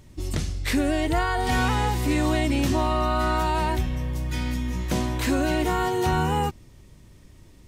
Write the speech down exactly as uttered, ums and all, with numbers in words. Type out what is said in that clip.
Could I love you anymore? Could I love